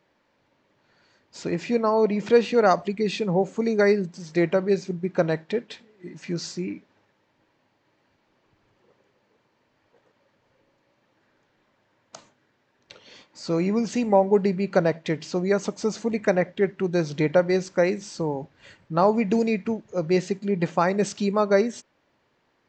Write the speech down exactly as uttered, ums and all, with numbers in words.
So if you now refresh your application, hopefully guys, this database will be connected. If you see, so you will see MongoDB connected. So we are successfully connected to this database, guys. So now we do need to uh, basically define a schema, guys.